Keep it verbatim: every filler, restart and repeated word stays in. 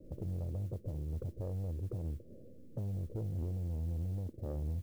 เป็นอะไรบ้างประกันนะครับเพราะเงินที่ทำได้ในช่วงอายุน้อยๆนั้นไม่มากพอนะ